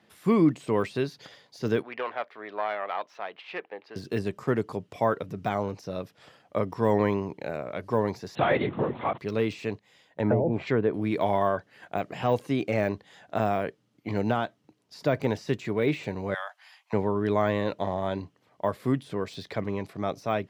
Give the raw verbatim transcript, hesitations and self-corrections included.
food sources so that we don't have to rely on outside shipments is, is a critical part of the balance of a growing uh, a growing society, a growing population, and making sure that we are uh, healthy and uh, you know not stuck in a situation where you know we're reliant on our food sources coming in from outside.